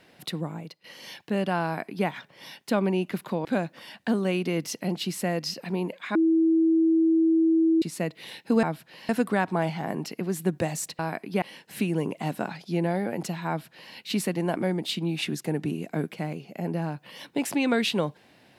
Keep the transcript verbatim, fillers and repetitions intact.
to ride. But uh, yeah, Dominique, of course, elated. And she said, I mean, how... She said, whoever ever grabbed my hand, it was the best uh, yeah, feeling ever, you know, and to have, she said in that moment, she knew she was going to be okay. And uh, makes me emotional.